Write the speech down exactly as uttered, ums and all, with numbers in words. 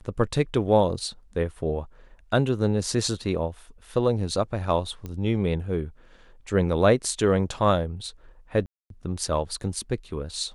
The Protector was, therefore, under the necessity of filling his upper house with new men who, during the late stirring times, had themselves conspicuous.